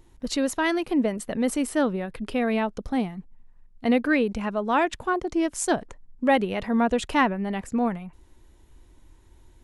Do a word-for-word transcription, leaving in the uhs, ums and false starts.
but she was finally convinced that Missy Sylvia could carry out the plan, and agreed to have a large quantity of soot ready at her mother's cabin the next morning.